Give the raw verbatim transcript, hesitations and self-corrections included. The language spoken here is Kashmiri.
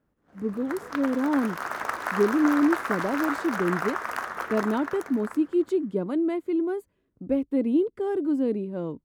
بہٕ گوٚوس حٲران ییٚلہ میانہ سدہَ ؤرشہ بٮ۪نٛزِ کرناٹک موسیقی چہ گٮ۪ون محفلہ منٛز بہترین کارگزاری ہٲو۔